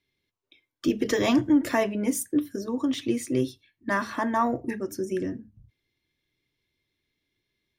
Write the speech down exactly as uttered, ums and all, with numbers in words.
Die bedrängten Calvinisten versuchen schließlich nach Hanau überzusiedeln.